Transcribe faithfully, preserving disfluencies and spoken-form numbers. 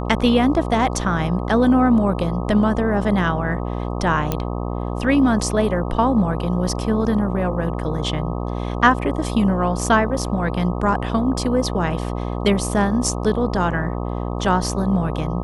At the end of that time, Eleanor Morgan, the mother of an hour, died. Three months later, Paul Morgan was killed in a railroad collision. After the funeral, Cyrus Morgan brought home to his wife their son's little daughter, Jocelyn Morgan.